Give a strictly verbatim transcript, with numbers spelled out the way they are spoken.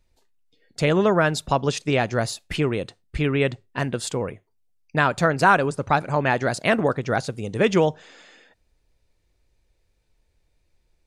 Taylor Lorenz published the address, period, period, end of story. Now, it turns out it was the private home address and work address of the individual.